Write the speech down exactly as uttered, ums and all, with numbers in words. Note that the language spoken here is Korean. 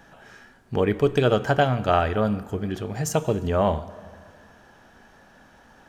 뭐 리포트가 더 타당한가 이런 고민을 조금 했었거든요.